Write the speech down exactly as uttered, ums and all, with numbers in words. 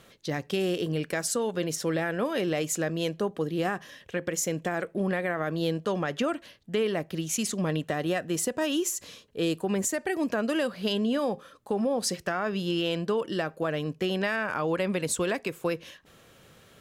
ya que en el caso venezolano el aislamiento podría representar un agravamiento mayor de la crisis humanitaria de ese país. Eh, comencé preguntándole a Eugenio cómo se estaba viviendo la cuarentena ahora en Venezuela, que fue